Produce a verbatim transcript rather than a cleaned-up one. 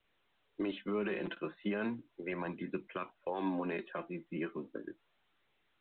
Mich würde interessieren, wie man diese Plattform monetarisieren will.